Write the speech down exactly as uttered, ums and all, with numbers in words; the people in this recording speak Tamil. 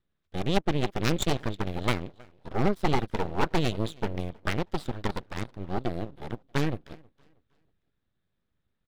பெரிய பெரிய பினான்சியல் கம்பெனி எல்லாம் ரூல்ஸ்ல இருக்கிற ஓட்டையை யூஸ் பண்ணி பணத்தை சுருண்டதை பார்க்கும்போது வெறுப்பா இருக்கு.